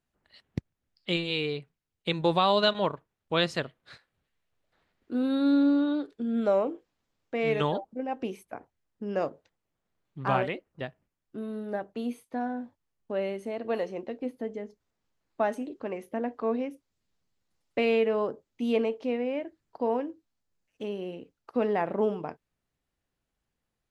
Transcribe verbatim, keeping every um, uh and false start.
Eh, Embobado de amor, puede ser. Mm, no, pero te voy a No, dar una pista. No. A ver, vale, ya. una pista puede ser, bueno, siento que esta ya es fácil, con esta la coges, pero tiene que ver con, eh, con la rumba.